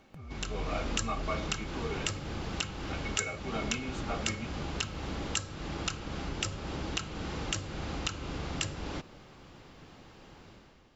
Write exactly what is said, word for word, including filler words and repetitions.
Forrados na faixa litorânea. A temperatura mínima está prevista.